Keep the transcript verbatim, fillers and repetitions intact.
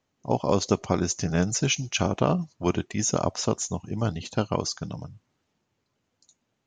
Auch aus der palästinensischen Charta wurde dieser Absatz noch immer nicht herausgenommen.